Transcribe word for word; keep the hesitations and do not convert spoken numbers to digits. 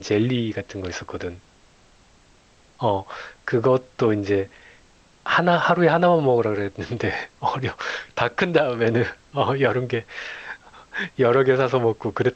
젤리 같은 거 있었거든. 어, 그것도 이제 하나, 하루에 하나만 먹으라 그랬는데, 어려, 다 큰 다음에는, 어, 여러 개, 여러 개 사서 먹고 그랬,